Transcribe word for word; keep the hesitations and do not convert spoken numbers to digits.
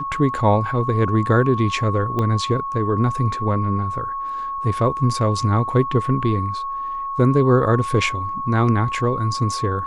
to recall how they had regarded each other when as yet they were nothing to one another. They felt themselves now quite different beings. Then they were artificial, now natural and sincere.